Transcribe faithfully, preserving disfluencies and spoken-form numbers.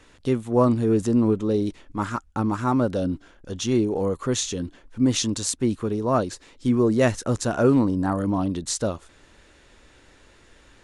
give one who is inwardly a Mohammedan, a Jew or a Christian, permission to speak what he likes, he will yet utter only narrow-minded stuff.